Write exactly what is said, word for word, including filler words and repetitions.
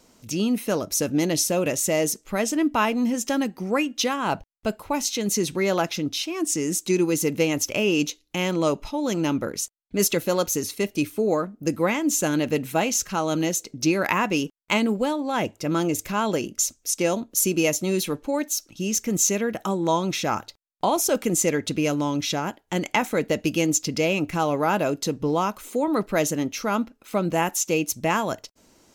Dean Phillips of Minnesota says President Biden has done a great job, but questions his re-election chances due to his advanced age and low polling numbers. Mister Phillips is fifty-four, the grandson of advice columnist Dear Abby, and well-liked among his colleagues. Still, C B S News reports he's considered a long shot. Also considered to be a long shot, an effort that begins today in Colorado to block former President Trump from that state's ballot.